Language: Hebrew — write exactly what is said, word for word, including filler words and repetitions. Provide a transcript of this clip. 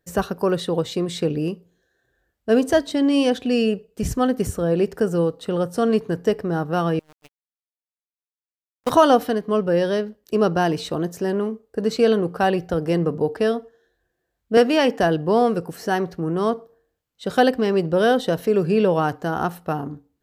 סך הכל השורשים שלי. ומצד שני יש לי תסמונת ישראלית כזאת של רצון להתנתק מהעבר היהודי. בכל אופן, אתמול בערב אמא באה לישון אצלנו כדי שיהיה לנו קל להתארגן בבוקר, והביאה איתה אלבום וקופסה עם תמונות שחלק מהם התברר שאפילו היא לא ראתה אף פעם.